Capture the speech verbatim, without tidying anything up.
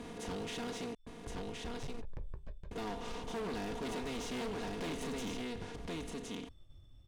从相信，从相信到后来会在那些对自己对自己